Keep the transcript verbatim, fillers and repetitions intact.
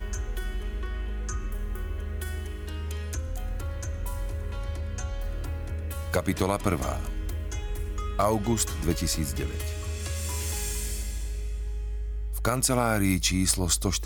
Kapitola prvá. August dvetisícdeväť. V kancelárii číslo sto štyridsaťosem